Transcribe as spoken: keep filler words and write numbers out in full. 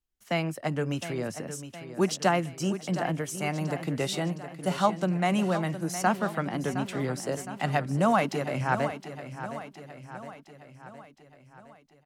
Things endometriosis, which dives deep into understanding the condition to help the many women who suffer from endometriosis and have no idea they have it